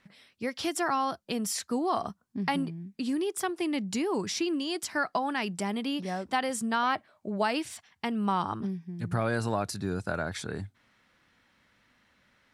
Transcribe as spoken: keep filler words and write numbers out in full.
Your kids are all in school mm-hmm. and you need something to do. She needs her own identity yep. that is not wife and mom. Mm-hmm. It probably has a lot to do with that, actually.